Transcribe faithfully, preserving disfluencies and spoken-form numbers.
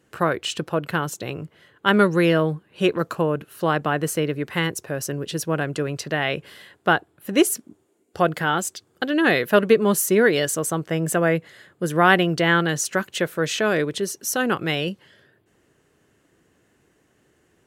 approach to podcasting. I'm a real hit record, fly by the seat of your pants person, which is what I'm doing today. But for this podcast, I don't know, it felt a bit more serious or something. So I was writing down a structure for a show, which is so not me.